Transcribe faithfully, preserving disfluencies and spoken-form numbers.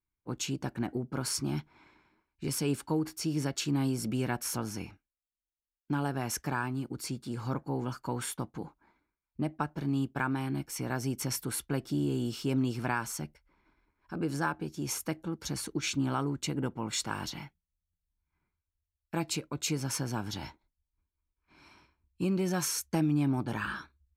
Očí tak neúprosně, že se jí v koutcích začínají sbírat slzy. Na levé skráni ucítí horkou vlhkou stopu. Nepatrný pramének si razí cestu z pletí jejich jemných vrásek, aby v zápětí stekl přes ušní lalůček do polštáře. Radši oči zase zavře. Jindy zas temně modrá.